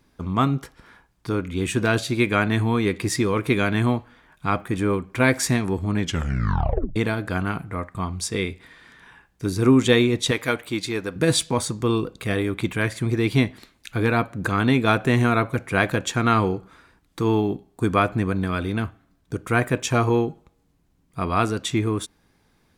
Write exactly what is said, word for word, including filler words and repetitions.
Month, तो येशुदास जी के गाने हो या किसी और के गाने हो, आपके जो ट्रैक्स हैं वो होने चाहिए मेरा गाना डॉट कॉम से। तो ज़रूर जाइए, चेकआउट कीजिए the best possible karaoke tracks. क्योंकि देखें, अगर आप गाने गाते हैं और आपका ट्रैक अच्छा ना हो तो कोई बात नहीं बनने वाली ना। तो ट्रैक अच्छा हो, आवाज़ अच्छी हो,